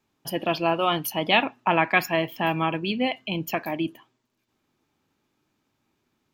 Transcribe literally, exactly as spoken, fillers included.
Se trasladó a ensayar a la casa de Zamarbide en Chacarita.